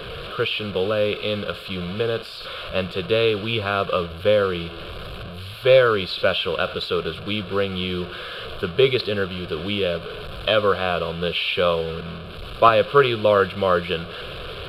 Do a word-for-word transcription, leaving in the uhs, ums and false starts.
Christian Bolle in a few minutes, and today we have a very, very special episode as we bring you the biggest interview that we have ever had on this show, and by a pretty large margin.